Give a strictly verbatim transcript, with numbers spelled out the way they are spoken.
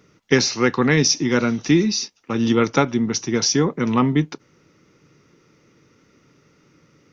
Es reconeix i garanteix la llibertat d'investigació en l'àmbit